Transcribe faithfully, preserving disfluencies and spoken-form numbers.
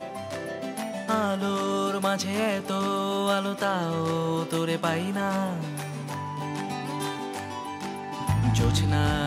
আলোর মাঝে এত আলো তাও তোরে পাই না, জোছনা